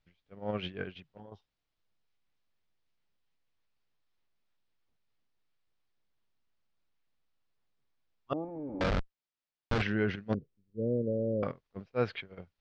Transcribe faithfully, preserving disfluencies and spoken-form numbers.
Justement, j'y j'y pense. Ah, je, lui je lui demande s'il vient là, comme ça, parce que